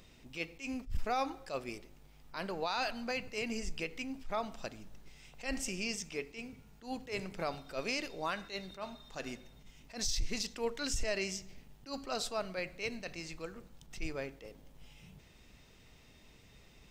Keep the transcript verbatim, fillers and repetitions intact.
getting from Kabir, and one by ten he is getting from Farid. Hence he is getting two ten from Kabir, one ten from Farid. Hence his total share is two plus one by ten, that is equal to three by ten.